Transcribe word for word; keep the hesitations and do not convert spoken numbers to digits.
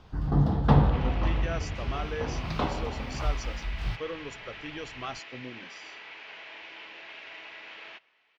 Tortillas, tamales, guisos y salsas fueron los platillos más comunes.